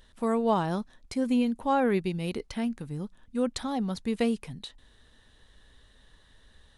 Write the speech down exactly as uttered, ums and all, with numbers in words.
For a while, till the inquiry be made at Tankerville, your time must be vacant.